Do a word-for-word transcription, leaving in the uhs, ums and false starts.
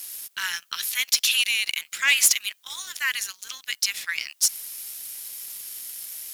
um, authenticated and priced. I mean, all of that is a little bit different.